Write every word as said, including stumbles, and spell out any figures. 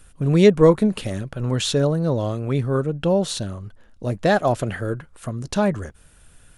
When we had broken camp and were sailing along, we heard a dull sound, like that often heard from the tide rip.